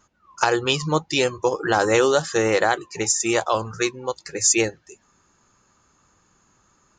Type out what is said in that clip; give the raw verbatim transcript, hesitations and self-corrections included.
Al mismo tiempo, la deuda federal crecía a un ritmo creciente.